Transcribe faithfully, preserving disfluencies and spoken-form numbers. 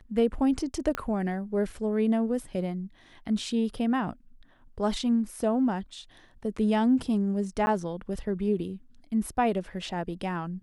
They pointed to the corner where Florina was hidden, and she came out, blushing so much that the young king was dazzled with her beauty, in spite of her shabby gown.